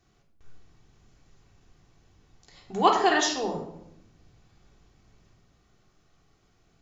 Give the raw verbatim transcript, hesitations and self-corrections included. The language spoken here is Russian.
вот хорошо